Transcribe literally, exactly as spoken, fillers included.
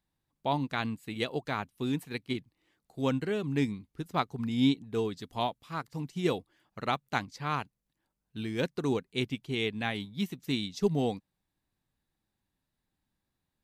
ป้องกันเสียโอกาสฟื้นเศรษฐกิจควรเริ่มหนึ่งพฤษภาคมนี้โดยเฉพาะภาคท่องเที่ยวรับต่างชาติเหลือตรวจ เอ ที เค ในยี่สิบสี่ชั่วโมง